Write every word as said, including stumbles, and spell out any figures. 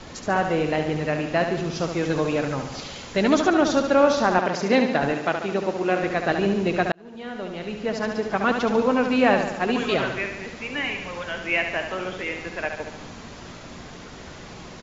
de la Generalitat y sus socios de gobierno. Tenemos con nosotros a la presidenta del Partido Popular de, Catalín, de Cataluña, doña Alicia Sánchez Camacho. Muy buenos días, Alicia. Muy buenos días, Cristina, y muy buenos días a todos los oyentes de la COP.